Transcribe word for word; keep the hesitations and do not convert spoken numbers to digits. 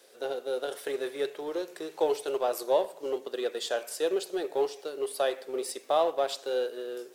da, da, da referida viatura, que consta no Basegov, como não poderia deixar de ser, mas também consta no site municipal. Basta uh,